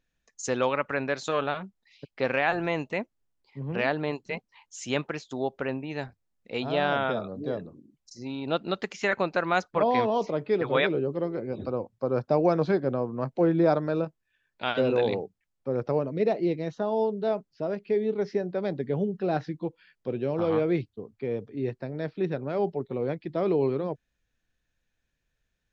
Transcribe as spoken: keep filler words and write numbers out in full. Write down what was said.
se logra prender sola, que realmente, Ujú. realmente siempre estuvo prendida. Ah, Ella, entiendo, eh, entiendo. sí, no, no te quisiera contar más porque No, no, te tranquilo, voy a... tranquilo. Yo creo que, que- pero, pero está bueno, sí, que no, no spoileármela, Ándale. pero, pero está bueno. Mira, y en esa onda, ¿sabes qué vi recientemente? Que es un clásico, pero yo no lo había Ajá. visto, que, y está en Netflix de nuevo porque lo habían quitado y lo volvieron a